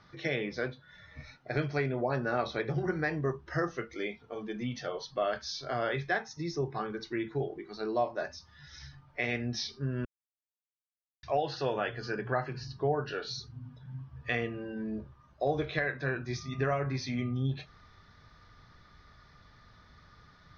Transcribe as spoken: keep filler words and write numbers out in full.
the case. I, I haven't played in a while now, so I don't remember perfectly all the details, but uh, if that's Dieselpunk, that's really cool, because I love that. And um, also, like I said, the graphics is gorgeous, and all the characters, there are these unique